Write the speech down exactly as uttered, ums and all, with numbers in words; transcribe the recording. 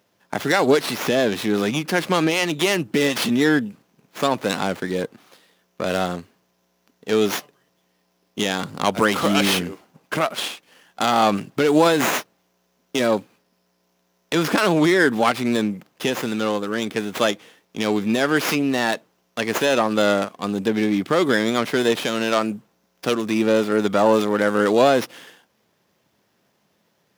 I forgot what she said. She was like, you touch my man again, bitch, and you're something. I forget. But um, it was, yeah, I'll break crush you. you. Crush. Um, but it was, you know, it was kind of weird watching them kiss in the middle of the ring because it's like, you know, we've never seen that, like I said, on the on the W W E programming. I'm sure they've shown it on Total Divas or the Bellas or whatever it was.